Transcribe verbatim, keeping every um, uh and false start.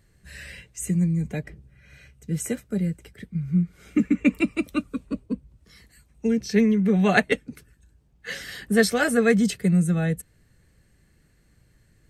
Все на меня так. У тебя все в порядке? Угу. Лучше не бывает. Зашла за водичкой, называется.